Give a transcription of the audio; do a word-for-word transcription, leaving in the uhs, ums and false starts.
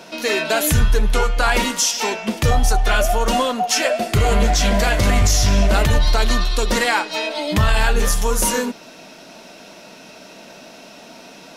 Dar suntem tot aici, tot luptăm să transformăm ce? Cronici în cartrici, dar lupta, luptă grea, mai ales văzând